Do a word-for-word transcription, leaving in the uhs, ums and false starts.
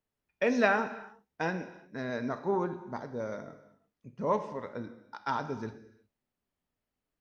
إلا أن آآ نقول بعد توفُّر ال أعدد ال